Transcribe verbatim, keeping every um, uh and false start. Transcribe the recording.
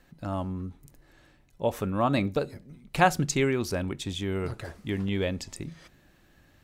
um, off and running. But yep. Cast Materials then, which is your okay. your new entity.